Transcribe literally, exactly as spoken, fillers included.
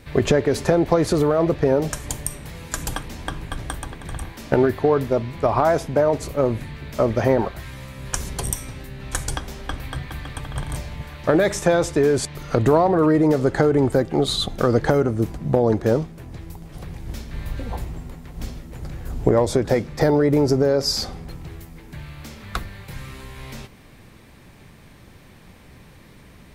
We check his ten places around the pin and record the, the highest bounce of, of the hammer. Our next test is a durometer reading of the coating thickness, or the coat of the bowling pin. We also take ten readings of this.